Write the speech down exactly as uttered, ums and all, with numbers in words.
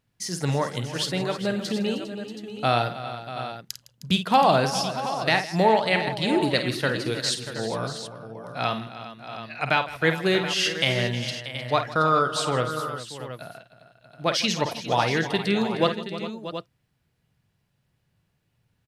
This is the more interesting of them to me, uh, uh, because that moral ambiguity that we started to explore um, about privilege and what her sort of, uh, what she's required to do, what